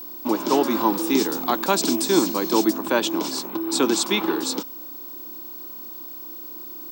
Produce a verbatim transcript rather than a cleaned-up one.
with Dolby Home Theater are custom tuned by Dolby professionals, so the speakers